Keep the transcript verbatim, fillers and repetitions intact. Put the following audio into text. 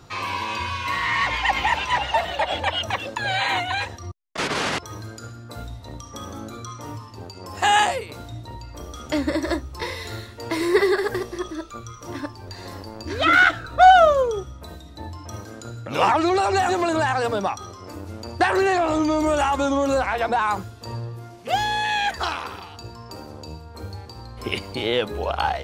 Hey! Yahoo! Yeah, boy.